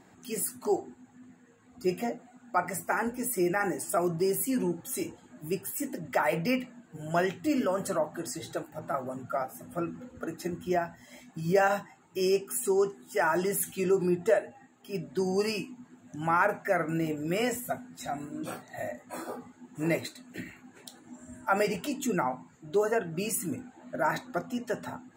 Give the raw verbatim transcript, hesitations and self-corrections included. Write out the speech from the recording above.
किसको, ठीक है। पाकिस्तान की सेना ने स्वदेशी रूप से विकसित guided multi launch rocket system फतह वन का सफल परीक्षण किया। यह एक सौ चालीस किलोमीटर की दूरी मार करने में सक्षम है। नेक्स्ट, अमेरिकी चुनाव दो हज़ार बीस में राष्ट्रपति तथा